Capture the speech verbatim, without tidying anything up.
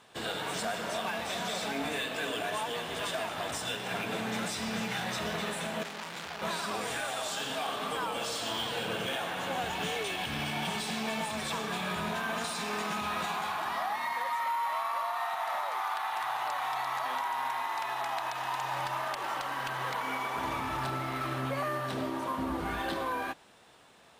山音乐对我来说就像好吃的糖果，我要释放我心的能量。